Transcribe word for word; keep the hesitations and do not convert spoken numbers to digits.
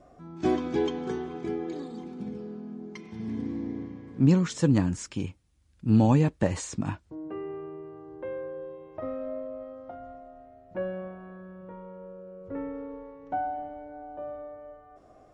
Miloš Crnjanski, Moja pesma.